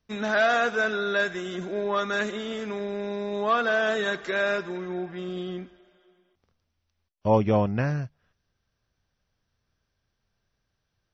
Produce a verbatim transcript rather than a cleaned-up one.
هذا الذي هو مهين ولا يكاد يبين. آیا نه